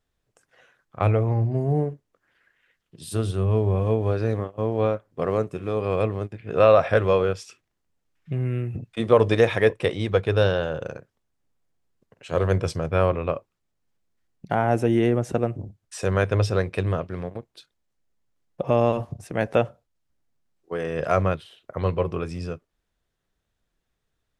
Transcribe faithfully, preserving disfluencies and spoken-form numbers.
على العموم الزوز هو هو زي ما هو بربنت اللغة وقلبنت في... لا لا، حلو أوي يا اسطى. امم. في برضه ليه حاجات كئيبة كده، مش عارف انت سمعتها ولا لا. آه زي ايه مثلا؟ سمعت مثلا كلمة قبل ما اموت، اه سمعتها. وامل. امل برضه لذيذة.